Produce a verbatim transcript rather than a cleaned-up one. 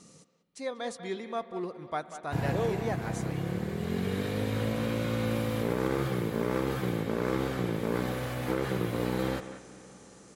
C M S B lima puluh empat standar Irian asli.